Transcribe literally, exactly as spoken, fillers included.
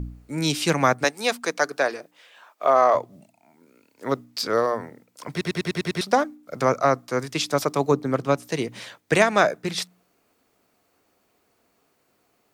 не фирма-однодневка и так далее. Вот сюда от две тысячи двадцатого года номер двадцать три прямо перечисляется